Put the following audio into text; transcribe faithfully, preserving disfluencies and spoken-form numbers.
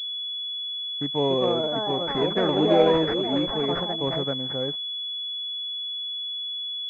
Tipo, tipo, siente orgullo de su hijo y esas cosas también, ¿sabes?